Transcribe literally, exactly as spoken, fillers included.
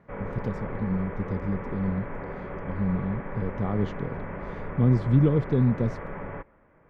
wird das auch nochmal detailliert ähm, auch nochmal äh, dargestellt. Wie läuft denn das